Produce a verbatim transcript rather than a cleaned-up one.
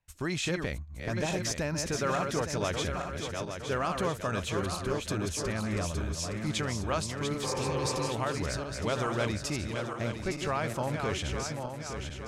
Free shipping, and that extends to their outdoor collection. Their outdoor furniture is built to withstand the elements, featuring rust-proof stainless steel hardware, weather-ready teak, and quick-dry foam cushions.